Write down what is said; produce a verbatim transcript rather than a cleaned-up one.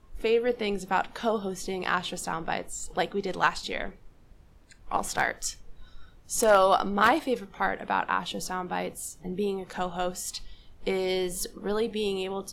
Favorite things about co-hosting Astra Soundbites like we did last year. I'll start. So my favorite part about Astra Soundbites and being a co-host is really being able